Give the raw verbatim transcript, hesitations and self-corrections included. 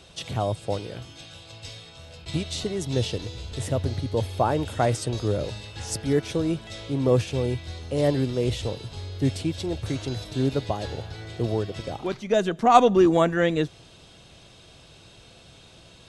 California. Beach City's mission is helping people find Christ and grow spiritually, emotionally, and relationally through teaching and preaching through the Bible, the Word of God. What you guys are probably wondering is,